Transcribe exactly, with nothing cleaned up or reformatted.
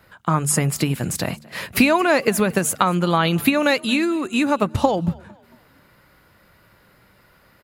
on Saint Stephen's Day. Fiona is with us on the line. Fiona, you, you have a pub.